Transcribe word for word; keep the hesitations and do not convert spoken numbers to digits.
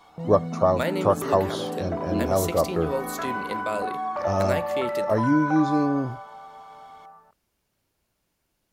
Truck, truck house and, and I'm helicopter. I'm a sixteen-year-old student in Bali, uh, and I created... Are you using